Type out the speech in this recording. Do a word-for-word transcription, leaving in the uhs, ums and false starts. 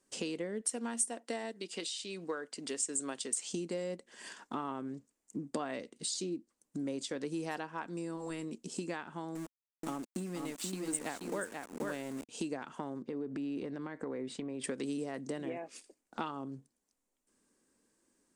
catered to my stepdad because she worked just as much as he did. Um, but she made sure that he had a hot meal when he got home. Um, even um, if she even was, if at, she work, was at work when he got home, it would be in the microwave. She made sure that he had dinner. Yeah. Um,